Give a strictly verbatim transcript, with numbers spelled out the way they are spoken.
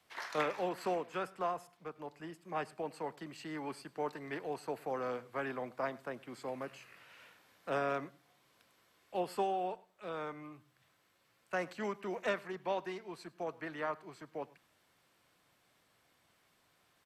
Uh, also, just last but not least, my sponsor Kimchi was supporting me also for a very long time. Thank you so much. Um, also, um, thank you to everybody who support Billiard, who support